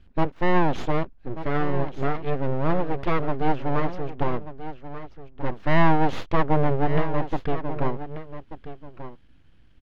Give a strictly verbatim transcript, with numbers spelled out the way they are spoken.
But Pharaoh slept, and Pharaoh was not even one of the ten of the Israelites was dead. But Pharaoh was stubborn and would not let the people go.